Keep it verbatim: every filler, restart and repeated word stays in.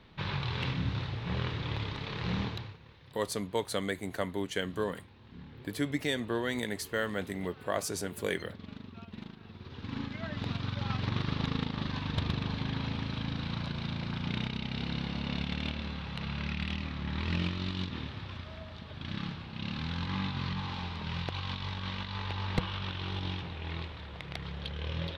Bought some books on making kombucha and brewing. The two began brewing and experimenting with process and flavor.